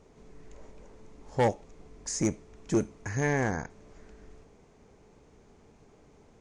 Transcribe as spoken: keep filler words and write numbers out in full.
หกสิบจุดห้า